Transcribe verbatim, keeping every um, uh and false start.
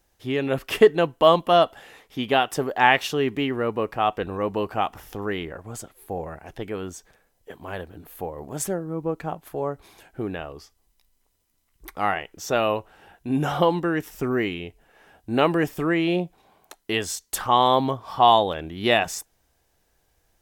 he ended up getting a bump up. He got to actually be RoboCop in RoboCop three, or was it four? I think it was, it might have been four. Was there a RoboCop four? Who knows? All right, so number three. Number three is Tom Holland. Yes,